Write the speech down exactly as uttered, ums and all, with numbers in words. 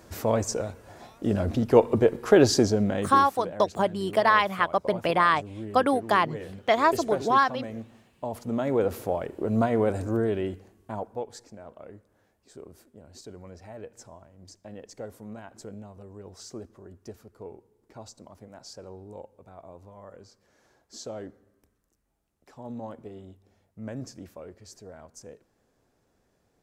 ค่าฝนตกพอดีก็ได้นะคะก็เป็นไปได้ก็ดูกันแต่ถ้าสมมติว่าไม่after the Mayweather fight when Mayweather had really outboxed Canelo he sort of you know stood him on his head at times and yet to go from that to another real slippery difficult custom I think that said a lot about Alvarez so Khan might be mentally focused throughout it